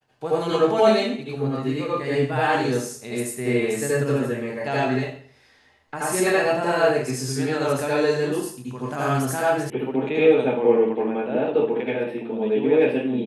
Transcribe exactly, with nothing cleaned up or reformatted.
pues nos lo ponen, y como te digo que hay varios este, centros de Megacable, hacían la gatada de que se subían a los cables de luz y cortaban los cables. ¿Pero por qué? O sea, ¿por, por maldad o por qué era así? Como de yo voy a hacer mi,